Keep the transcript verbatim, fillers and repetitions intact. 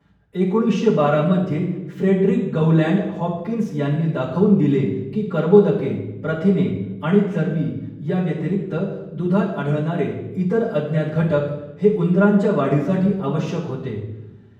एकोणीसशे बारा मध्ये फ्रेडरिक गौलँड हॉपकिन्स यांनी दाखवून दिले की कर्बोदके, प्रथिने आणि चरबी या व्यतिरिक्त दुधात आढळणारे इतर अज्ञात घटक हे उंदरांच्या वाढीसाठी आवश्यक होते.